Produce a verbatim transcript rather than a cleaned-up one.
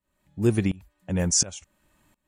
lividity, and ancestral.